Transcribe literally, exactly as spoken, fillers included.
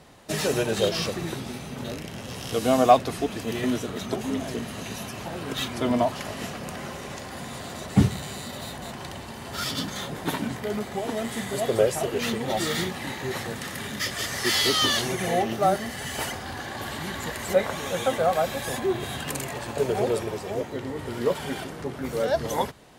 Sicher wird es ausschauen. Ja, wir haben ja lauter Fotos, wir können das alles dokumentieren. Sollen wir nachschauen? Das ist der Meister, der schickt. Die Fotos hochbleiben. Ja, weiter so. Sie können dafür, dass wir das auch.